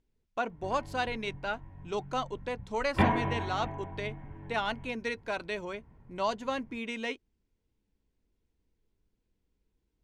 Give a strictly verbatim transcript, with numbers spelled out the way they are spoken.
ਪਰ ਬਹੁਤ ਸਾਰੇ ਨੇਤਾ ਲੋਕਾਂ ਉੱਤੇ ਥੋੜ੍ਹੇ ਸਮੇਂ ਦੇ ਲਾਭ ਉੱਤੇ ਧਿਆਨ ਕੇਂਦਰਿਤ ਕਰਦੇ ਹੋਏ ਨੌਜਵਾਨ ਪੀੜ੍ਹੀ ਲਈ